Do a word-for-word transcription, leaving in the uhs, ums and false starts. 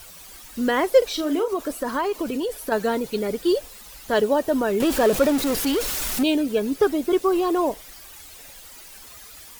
Magic షోలో ఒక సహాయకుడిని సగానికి నరికి, తరువాత మళ్ళీ కలపడం చూసి నేను ఎంత బెదిరిపోయానో.